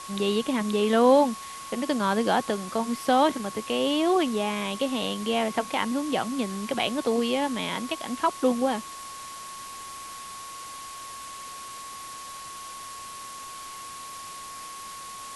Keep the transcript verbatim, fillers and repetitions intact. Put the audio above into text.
gì với cái hầm gì luôn. Cái đó tôi ngồi tôi gõ từng con số, xong rồi tôi kéo dài cái hàng ra, rồi xong cái ảnh hướng dẫn nhìn cái bảng của tôi á, mà ảnh chắc ảnh khóc luôn quá.